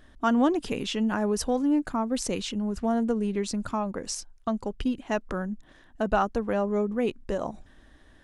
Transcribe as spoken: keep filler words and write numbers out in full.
On one occasion, I was holding a conversation with one of the leaders in Congress, Uncle Pete Hepburn, about the railroad rate bill.